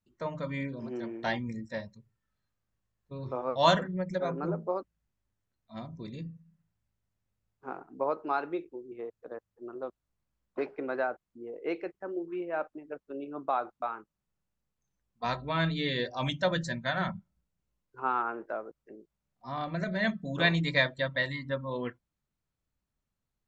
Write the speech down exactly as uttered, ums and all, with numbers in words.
देखता हूँ कभी मतलब हम्म। टाइम मिलता है तो तो बहुत और मतलब अच्छा, आपको। मतलब बहुत। हाँ बोलिए। हाँ, बहुत मार्मिक मूवी है एक तरह से, मतलब देख के मजा आती है। एक अच्छा मूवी है, आपने अगर सुनी हो, बागबान। बागवान, ये अमिताभ बच्चन का ना। हाँ, अमिताभ बच्चन। हाँ मतलब मैंने पूरा तो नहीं देखा है, क्या पहले जब वो